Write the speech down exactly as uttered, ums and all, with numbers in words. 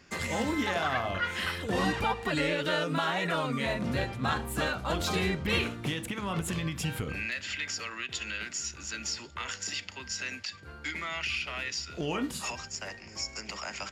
Oh yeah! Unpopuläre Meinungen mit Matze und Stübi. Jetzt gehen wir mal ein bisschen in die Tiefe. Netflix Originals sind zu achtzig Prozent immer scheiße. Und? Hochzeiten sind doch einfach